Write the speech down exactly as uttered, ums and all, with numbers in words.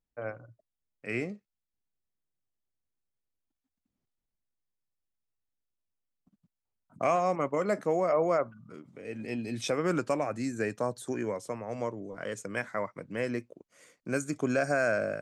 آه. إيه؟ اه اه، ما بقول لك، هو هو ب- ب- ال ال الشباب اللي طالعه دي زي طه دسوقي وعصام عمر وآية سماحه واحمد مالك و- الناس دي كلها